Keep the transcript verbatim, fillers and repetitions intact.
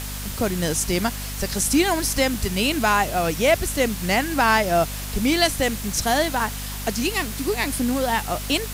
koordinerede stemmer. Så Christina, hun stemte den ene vej, og Jeppe stemte den anden vej, og Camilla stemte den tredje vej. Og de, ikke engang, de kunne ikke engang finde ud af at